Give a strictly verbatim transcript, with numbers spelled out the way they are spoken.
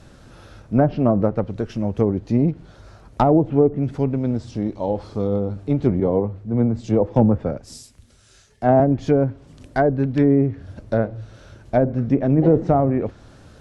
National Data Protection Authority, I was working for the Ministry of uh, Interior, the Ministry of Home Affairs. And uh, at, the, uh, at the anniversary of